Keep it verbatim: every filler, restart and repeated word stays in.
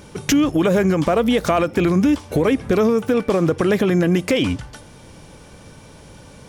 தொற்று உலகெங்கும் பரவிய காலத்திலிருந்து குறை பிரசவத்தில் பிறந்த பிள்ளைகளின் எண்ணிக்கை